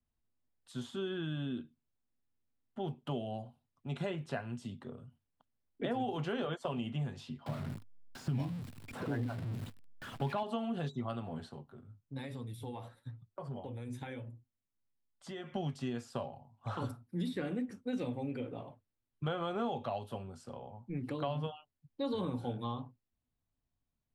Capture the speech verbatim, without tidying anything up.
只是不多。你可以讲几个？哎、欸，我我觉得有一首你一定很喜欢，是吗？看看，我高中很喜欢的某一首歌，哪一首？你说吧。叫什么？好难猜哦。接不接受？哦，你喜欢那那种风格的哦？没有没有，那是我高中的时候。嗯，高中那时候很红啊。